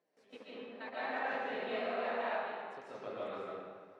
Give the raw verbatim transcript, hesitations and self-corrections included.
Tetap ada